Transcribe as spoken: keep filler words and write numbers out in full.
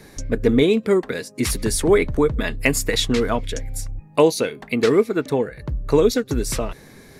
but the main purpose is to destroy equipment and stationary objects. Also, in the roof of the turret, closer to the sun,